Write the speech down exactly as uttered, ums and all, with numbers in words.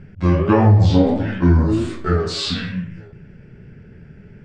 The Guns of the Earth at Sea.